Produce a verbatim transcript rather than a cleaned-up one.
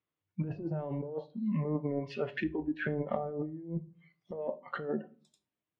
This is how most movements of people between I O U uh, occurred.